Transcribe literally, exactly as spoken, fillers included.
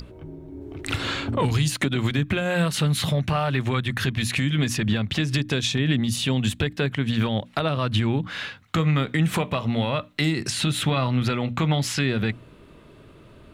Au risque de vous déplaire, ce ne seront pas les voix du crépuscule, mais c'est bien Pièces détachées, l'émission du spectacle vivant à la radio, comme une fois par mois. Et ce soir, nous allons commencer avec